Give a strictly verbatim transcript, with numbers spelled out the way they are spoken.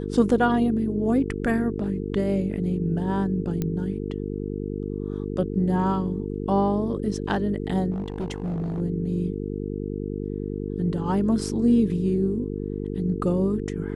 so that I am a white bear by day and a man by night. But now all is at an end between you and me, and I must leave you and go to